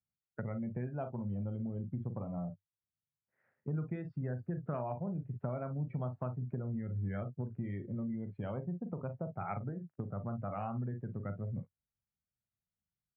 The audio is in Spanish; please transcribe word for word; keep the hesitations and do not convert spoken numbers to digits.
que realmente la economía no le mueve el piso para nada. En lo que decías que el trabajo en el que estaba era mucho más fácil que la universidad, porque en la universidad a veces te toca hasta tarde, te toca aguantar hambre, te toca trasnochar.